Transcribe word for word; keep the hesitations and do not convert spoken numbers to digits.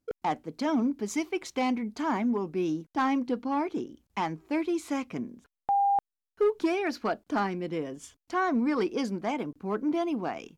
At the tone, Pacific Standard Time will be time to party and thirty seconds. Who cares what time it is? Time really isn't that important anyway.